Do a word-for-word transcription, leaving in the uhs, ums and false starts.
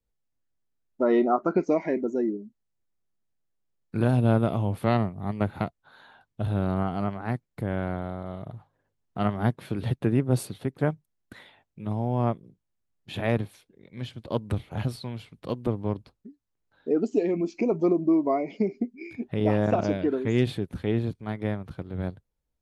فيعني اعتقد صراحه هيبقى زيه. لا لا لا، هو فعلا عندك حق. آه، انا أنا معاك. آه، انا معاك في الحتة دي، بس الفكرة ان هو مش عارف، مش متقدر. حاسه مش متقدر برضه. هي بس هي مشكله في بالون دور معايا. هي حاسس عشان كده بس. خيشت خيشت معاه جامد، خلي بالك.